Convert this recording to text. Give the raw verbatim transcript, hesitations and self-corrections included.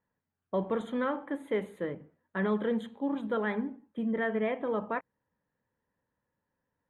El personal que cesse en el transcurs de l'any tindrà dret a la paga